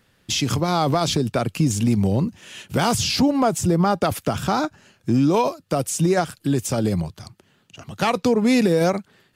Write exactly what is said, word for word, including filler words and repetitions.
שכבה עבה של תרכיז לימון, ואז שום מצלמת הבטחה לא תצליח לצלם אותם. עכשיו, מקארתור ווילר